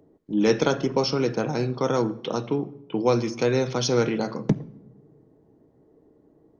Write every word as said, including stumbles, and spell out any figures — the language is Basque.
Letra tipo soil eta eraginkorra hautatu dugu aldizkariaren fase berrirako.